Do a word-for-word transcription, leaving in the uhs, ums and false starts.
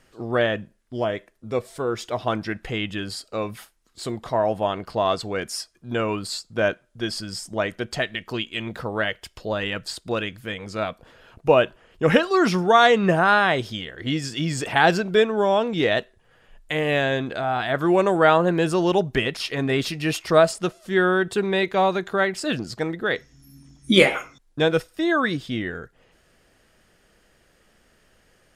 read like the first one hundred pages of some Karl von Clausewitz knows that this is like the technically incorrect play of splitting things up. But, you know, Hitler's riding high here. He's he's hasn't been wrong yet. And uh, everyone around him is a little bitch, and they should just trust the Fuhrer to make all the correct decisions. It's going to be great. Yeah. Now, the theory here